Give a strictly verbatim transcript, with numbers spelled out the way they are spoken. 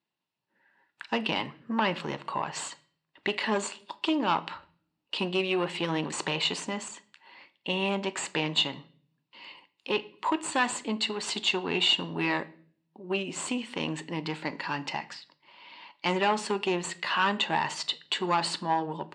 Again, mindfully, of course, because looking up can give you a feeling of spaciousness and expansion. It puts us into a situation where we see things in a different context. And it also gives contrast to our small world